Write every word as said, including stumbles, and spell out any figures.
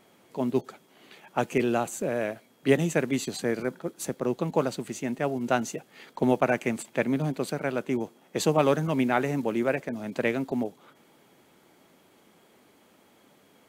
conduzca a que los eh, bienes y servicios se, se produzcan con la suficiente abundancia como para que en términos entonces relativos, esos valores nominales en bolívares que nos entregan como